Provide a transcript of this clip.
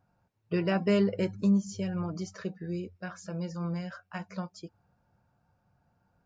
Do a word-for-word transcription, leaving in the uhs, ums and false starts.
Le label est initialement distribué par sa maison mère Atlantic.